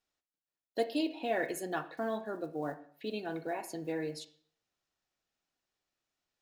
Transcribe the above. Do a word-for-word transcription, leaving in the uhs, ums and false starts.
The Cape hare is a nocturnal herbivore, feeding on grass and various